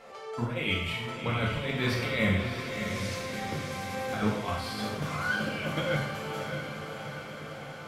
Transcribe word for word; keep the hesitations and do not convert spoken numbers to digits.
rage when I played this game. I lost.